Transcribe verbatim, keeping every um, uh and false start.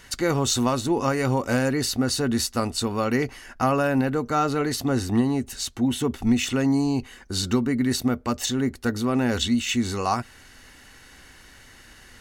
Sovětského svazu a jeho éry jsme se distancovali, ale nedokázali jsme změnit způsob myšlení z doby, kdy jsme patřili k takzvané říši zla.